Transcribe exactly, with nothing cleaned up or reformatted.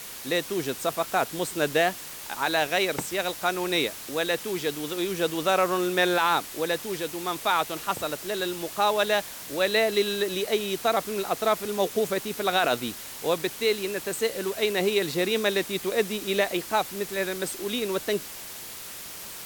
لا توجد صفقات مسندة على غير الصيغ القانونية، ولا توجد يوجد ضرر للمال العام، ولا توجد منفعة حصلت لا للمقاولة ولا لأي طرف من الأطراف الموقوفة في الغرض، وبالتالي نتساءل أين هي الجريمة التي تؤدي إلى إيقاف مثل هذا المسؤولين والتنكيل